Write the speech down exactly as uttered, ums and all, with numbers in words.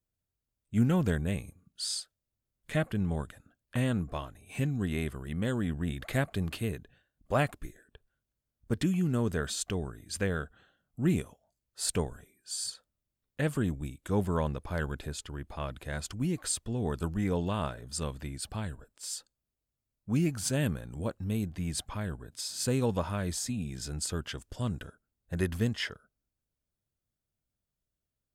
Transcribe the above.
You know their names. Captain Morgan, Anne Bonny, Henry Avery, Mary Read, Captain Kidd, Blackbeard. But do you know their stories, their real stories? Every week over on the Pirate History Podcast, we explore the real lives of these pirates. We examine what made these pirates sail the high seas in search of plunder and adventure.